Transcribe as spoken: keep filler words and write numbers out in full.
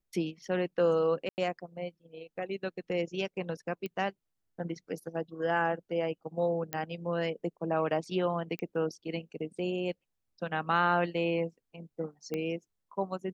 Sí, sobre todo eh, acá en Medellín y Cali, lo que te decía, que no es capital, están dispuestas a ayudarte, hay como un ánimo de, de colaboración, de que todos quieren crecer, son amables, entonces, ¿cómo se